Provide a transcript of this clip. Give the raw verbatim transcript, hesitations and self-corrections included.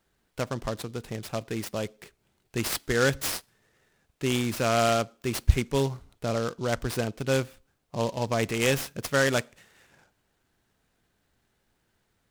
different parts of the Thames have these like these spirits, these uh, these people that are representative of, of ideas. It's very like